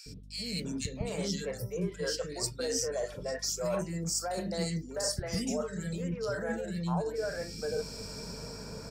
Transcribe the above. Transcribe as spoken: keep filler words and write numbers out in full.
Energy, full pressure as well as your brightness, step length, what speed you are running, how you are running, whether